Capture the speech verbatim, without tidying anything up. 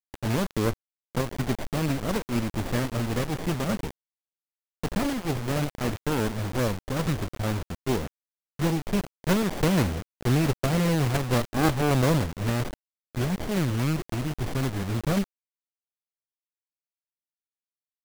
and therefore felt she could spend the other eighty percent on whatever she wanted. The comment was one I'd heard and read dozens of times before, yet it took her saying it for me to finally have that aha moment and ask, do you actually need eighty percent of your income?